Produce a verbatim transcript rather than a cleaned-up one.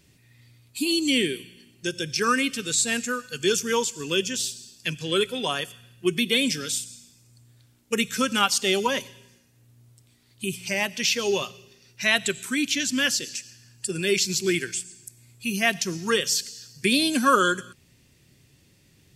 He knew that the journey to the center of Israel's religious and political life would be dangerous, but he could not stay away. He had to show up, had to preach his message to the nation's leaders. He had to risk being heard